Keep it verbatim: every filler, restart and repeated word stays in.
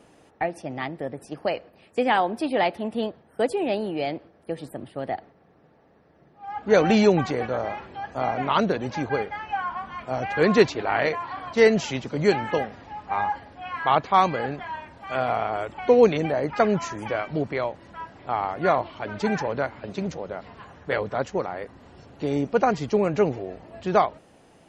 而且难得的机会。接下来我们继续来听听何俊仁议员又是怎么说的。要利用这个呃难得的机会，呃团结起来，坚持这个运动啊，把他们呃多年来争取的目标啊，要很清楚的、很清楚的表达出来，给不但是中央政府知道，